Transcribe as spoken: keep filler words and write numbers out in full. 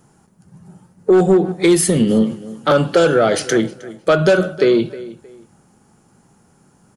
ਉਹ ਇਸ ਨੂੰ ਅੰਤਰਰਾਸ਼ਟਰੀ ਪੱਧਰ ਤੇ